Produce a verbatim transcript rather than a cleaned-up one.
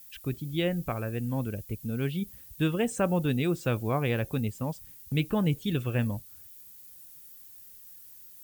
quotidienne par l'avènement de la technologie devrait s'abandonner au savoir et à la connaissance, mais qu'en est-il vraiment ?